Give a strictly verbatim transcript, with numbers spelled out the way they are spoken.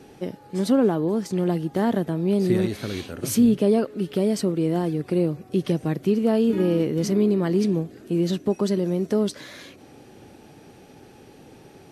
No solo la voz, sino la guitarra también. Sí, ¿no? Ahí está la guitarra. Sí, que haya, y que haya sobriedad, yo creo. Y que a partir de ahí, de, de ese minimalismo y de esos pocos elementos,